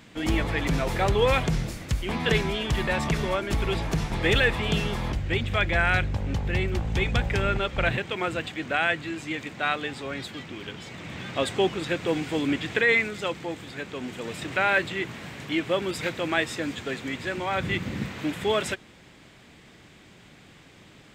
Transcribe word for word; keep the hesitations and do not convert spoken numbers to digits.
Duinha para eliminar o calor e um treininho de dez quilômetros, bem levinho, bem devagar, um treino bem bacana para retomar as atividades e evitar lesões futuras. Aos poucos retomo o volume de treinos, aos poucos retomo velocidade e vamos retomar esse ano de dois mil e dezenove com força.